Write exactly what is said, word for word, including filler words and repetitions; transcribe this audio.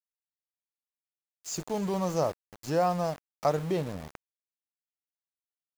Секунду назад Диана Арбенина.